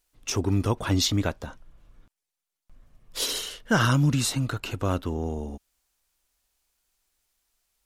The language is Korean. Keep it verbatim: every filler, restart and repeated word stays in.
조금 더 관심이 갔다. 아무리 생각해봐도